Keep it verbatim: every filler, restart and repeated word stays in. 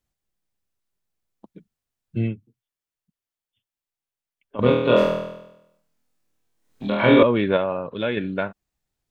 مم. طب انت، ده حلو قوي، ده قليل ده.